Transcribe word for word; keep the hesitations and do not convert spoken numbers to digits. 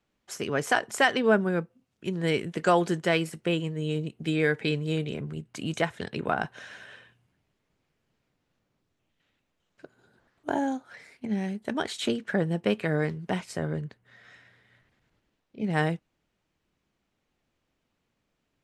Absolutely right. Cer certainly when we were in the the golden days of being in the uni the European Union, we you definitely were. Well, you know, they're much cheaper and they're bigger and better and, you know.